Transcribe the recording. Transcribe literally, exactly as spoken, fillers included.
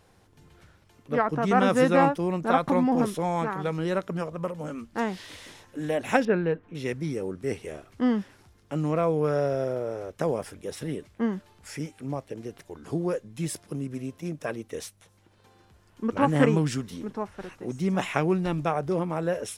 يعتبر زاد رقم مهم. نعم. لما هي رقم يعتبر مهم. أي. الحاجة الإيجابية والباهية أنه راهو توا في القصرين في المعتمدات الكل هو ديسبونيبيليتي نتاع لي تيست معناها موجودين متوفر وديما حاولنا نبعدوهم على